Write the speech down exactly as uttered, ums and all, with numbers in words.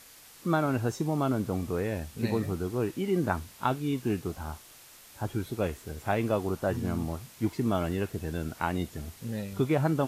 십만 원에서 십오만 원 정도의 기본소득을 네. 일 인당 아기들도 다 다 줄 수가 있어요. 사 인 가구로 따지면 음. 뭐 육십만 원 이렇게 되는 안이죠. 네. 그게 한 덩